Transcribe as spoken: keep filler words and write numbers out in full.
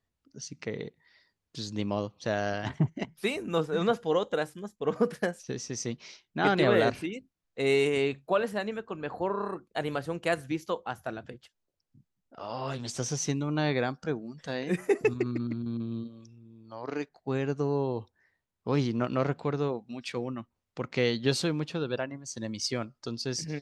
Así que, pues ni modo, o sea, Sí, no sé, unas por otras, unas por otras. sí, sí, sí. ¿Qué No, te ni iba a hablar. decir? Eh, ¿cuál es el anime con mejor animación que has visto hasta la fecha? Ay, me estás haciendo una gran pregunta, ¿eh? Mm, no recuerdo. Oye, no, no recuerdo mucho uno, porque yo soy mucho de ver animes en emisión, entonces Ujú.